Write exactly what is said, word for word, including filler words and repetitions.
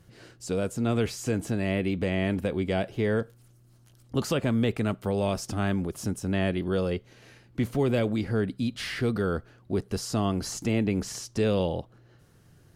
So that's another Cincinnati band that we got here. Looks like I'm making up for lost time with Cincinnati, really. Before that, we heard Eat Sugar with the song Standing Still.